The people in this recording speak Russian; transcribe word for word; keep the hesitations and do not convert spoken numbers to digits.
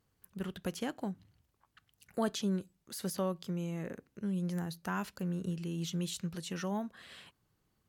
берут ипотеку очень с высокими, ну, я не знаю, ставками или ежемесячным платежом.